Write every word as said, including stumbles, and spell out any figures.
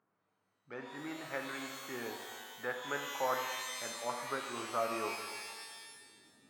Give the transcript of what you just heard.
Benjamin Henry Sheares, Desmond Kon and Osbert Rozario.